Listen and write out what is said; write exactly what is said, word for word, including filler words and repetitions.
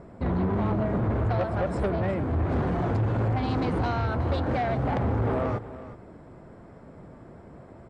What's, what's her name? Her name is uh, Faith Erica.